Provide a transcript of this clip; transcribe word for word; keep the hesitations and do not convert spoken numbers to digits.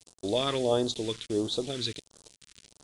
A lot of lines to look through. Sometimes it can